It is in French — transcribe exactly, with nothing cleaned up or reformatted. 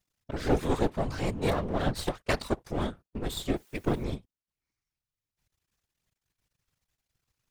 Je vous répondrai néanmoins sur quatre points, monsieur Pupponi.